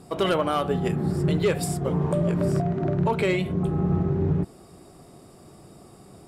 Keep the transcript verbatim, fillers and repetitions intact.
Otra rebanada de Jeffs. En Jeffs, perdón, Jeffs. Ok.